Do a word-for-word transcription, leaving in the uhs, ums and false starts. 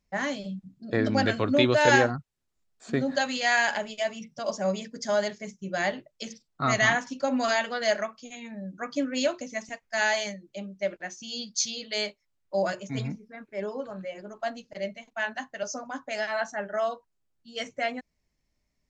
Ay, n- En bueno, deportivo sería, nunca, sí, nunca había, había visto, o sea, había escuchado del festival. Es, será ajá. así como algo de Rock in, Rock in Rio que se hace acá en, en de Brasil, Chile, o este año Ujú. se hizo en Perú, donde agrupan diferentes bandas, pero son más pegadas al rock. Y este año